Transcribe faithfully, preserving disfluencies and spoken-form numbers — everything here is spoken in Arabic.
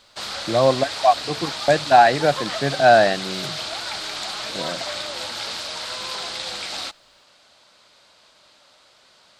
لا والله انتوا عندكم شوية لعيبة في الفرقة يعني.